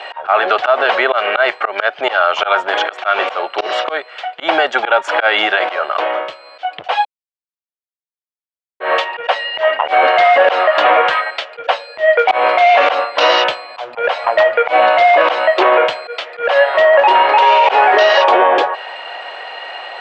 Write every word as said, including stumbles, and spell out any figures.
ali do tada je bila najprometnija železnička stanica u Turskoj, i međugradska i regionalna.